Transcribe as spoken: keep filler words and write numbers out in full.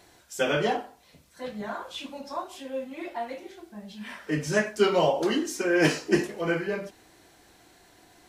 Ça va bien? Très bien, je suis contente, je suis revenue avec les chauffages. Exactement, oui, on avait eu un petit...